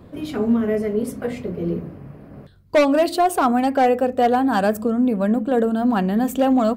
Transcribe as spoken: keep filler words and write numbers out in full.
ते शाहू महाराजांनी स्पष्ट केले। काँग्रेसच्या सामान्य कार्यकर्त्याला नाराज करून निवडणूक लढवणं मान्य नसल्यामुळे